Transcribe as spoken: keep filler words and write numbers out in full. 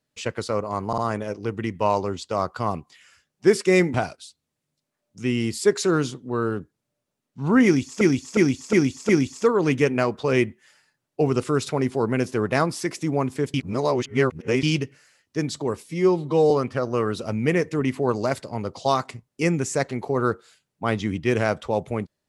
check us out online at liberty ballers dot com. This game has the Sixers were really, really, really, really, really thoroughly getting outplayed over the first twenty-four minutes. They were down sixty-one fifty. Milo they didn't score a field goal until there was a minute thirty-four left on the clock in the second quarter. Mind you, he did have twelve points